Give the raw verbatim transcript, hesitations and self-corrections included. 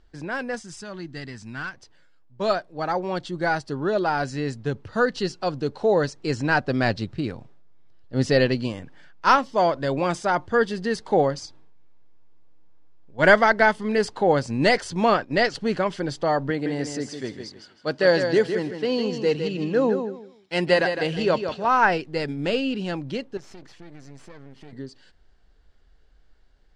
It's not necessarily that it's not, but what I want you guys to realize is the purchase of the course is not the magic pill. Let me say that again. I thought that once I purchased this course, whatever I got from this course, next month, next week, I'm finna start bringing, bringing in six, six figures. figures. But there's, but there's different, different things that he knew and that, that, that he applied that made him get the six figures and seven figures